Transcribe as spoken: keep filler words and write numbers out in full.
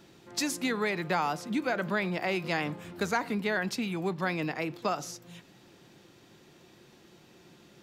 Just get ready, Dawes. You better bring your A game, because I can guarantee you we're bringing the A plus.